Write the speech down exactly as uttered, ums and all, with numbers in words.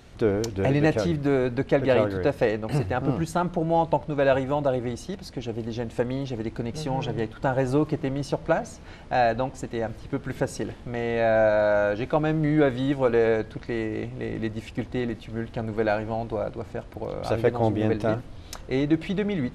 De, de, Elle est native de, de, Calgary, de Calgary, tout à fait. Donc c'était un peu plus simple pour moi en tant que nouvel arrivant d'arriver ici parce que j'avais déjà une famille, j'avais des connexions, mmh. j'avais tout un réseau qui était mis sur place. Euh, donc c'était un petit peu plus facile. Mais euh, j'ai quand même eu à vivre les, toutes les, les, les difficultés, les tumultes qu'un nouvel arrivant doit, doit faire pour euh, Ça fait combien de temps? Et depuis deux mille huit.